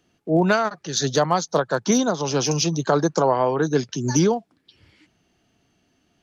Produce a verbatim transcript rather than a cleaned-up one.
una que se llama Astracaquín, Asociación Sindical de Trabajadores del Quindío,